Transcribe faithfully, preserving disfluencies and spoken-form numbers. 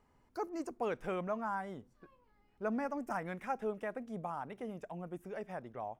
ก็นี่จะเปิดเทอมแล้วไงแล้วแม่ต้องจ่ายเงินค่าเทอมแกตั้งกี่บาทนี่แกยังจะเอาเงินไปซื้อ iPad อีกเหรอ